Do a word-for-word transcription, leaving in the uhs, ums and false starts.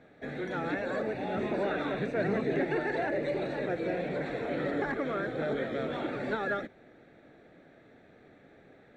No, I, I wouldn't know what. I said I wouldn't get one. But, uh, come on. No, no.